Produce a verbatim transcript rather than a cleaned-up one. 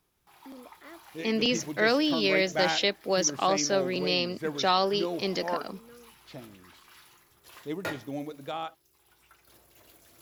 In these early years, the ship was also renamed Jolly Indigo. They were just doing what the God